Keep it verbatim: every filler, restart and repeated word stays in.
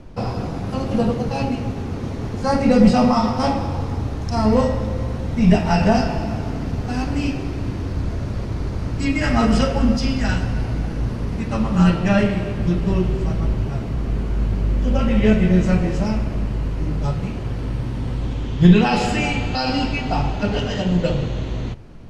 Kalau tidak ada petani, saya tidak bisa makan kalau tidak ada tani. Ini yang harusnya kuncinya. Kita menghargai betul sama petani. Coba dilihat di desa-desa kami, generasi tani kita ada nggak yang muda?